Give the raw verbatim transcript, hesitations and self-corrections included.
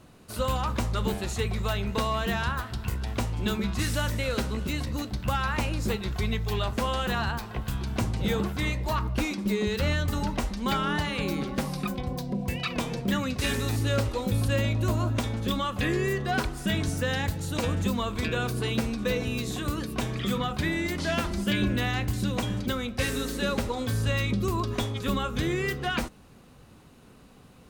Só, mas você chega e vai embora. Não me diz adeus, não diz goodbye. Sai de fino e pula fora. E eu fico aqui querendo mais. Não entendo o seu conceito de uma vida sem sexo, de uma vida sem beijos, de uma vida sem nexo. Não entendo o seu conceito de uma vida